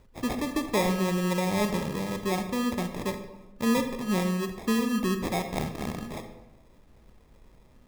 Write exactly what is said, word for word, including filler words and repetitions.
He stood before him in the narrow doorway, black and desperate, and looked at him with keen, deep-set eyes.